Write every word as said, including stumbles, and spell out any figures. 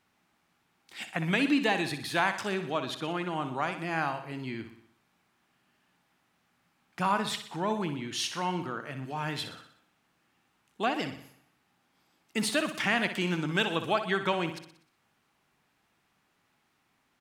And maybe that is exactly what is going on right now in you. God is growing you stronger and wiser. Let him. Instead of panicking in the middle of what you're going through,